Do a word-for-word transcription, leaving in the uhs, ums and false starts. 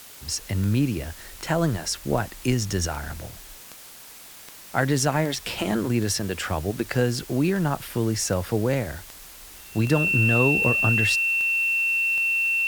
and media telling us what is desirable. Our desires can lead us into trouble because we are not fully self-aware. We don't know or understand